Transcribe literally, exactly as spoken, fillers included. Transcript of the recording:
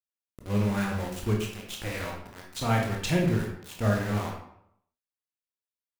The little animal twitched its tail, sides were tender, started off.